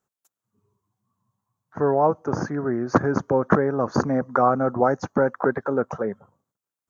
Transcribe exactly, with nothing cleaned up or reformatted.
Throughout the series, his portrayal of Snape garnered widespread critical acclaim.